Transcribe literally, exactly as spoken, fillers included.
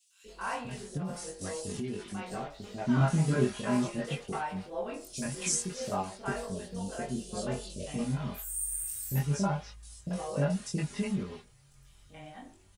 I use the soap with both my dogs to the top and I use it by blowing through the soft side of the window that I keep like hanging out. And with that, let's continue. And